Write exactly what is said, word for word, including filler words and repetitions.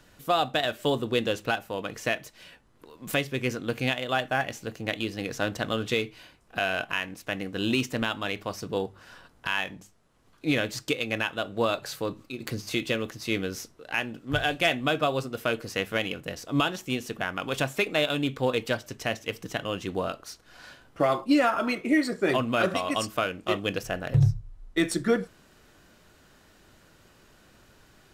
Far better for the Windows platform, except Facebook isn't looking at it like that. It's looking at using its own technology uh, and spending the least amount of money possible, and you know, just getting an app that works for general consumers. And again, mobile wasn't the focus here for any of this, minus the Instagram app, which I think they only ported just to test if the technology works. Prob yeah, I mean, here's the thing. On mobile, on phone, it, on Windows ten, that is. It's a good